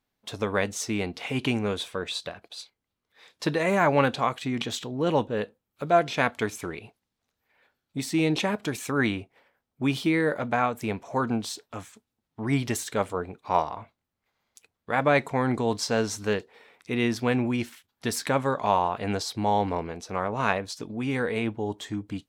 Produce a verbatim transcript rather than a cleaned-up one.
to the Red Sea and taking those first steps. Today I want to talk to you just a little bit about chapter three. You see, in chapter three, we hear about the importance of rediscovering awe. Rabbi Korngold says that it is when we f- discover awe in the small moments in our lives that we are able to be